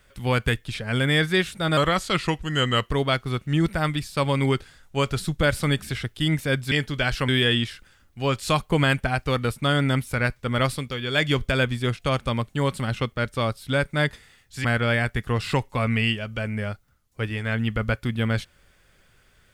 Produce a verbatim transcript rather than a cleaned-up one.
volt egy kis ellenérzés, utána a Russell sok mindennel próbálkozott, miután visszavonult, volt a Supersonics és a Kings edző, én tudásom ője is, volt szakkommentátor, de azt nagyon nem szerette, mert azt mondta, hogy a legjobb televíziós tartalmak nyolc másodperc alatt születnek, és erről a játékról sokkal mélyebb ennél, hogy én ennyibe be tudjam esni.